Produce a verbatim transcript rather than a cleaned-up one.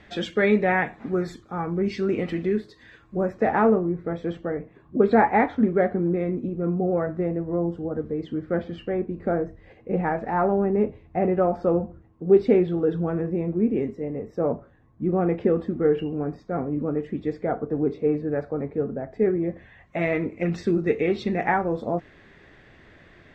The spray that was um, recently introduced was the Aloe Refresher Spray, which I actually recommend even more than the rose water based refresher spray because it has aloe in it, and it also, witch hazel is one of the ingredients in it. So you're going to kill two birds with one stone. You're going to treat your scalp with the witch hazel, that's going to kill the bacteria and, and soothe the itch, and the aloes also.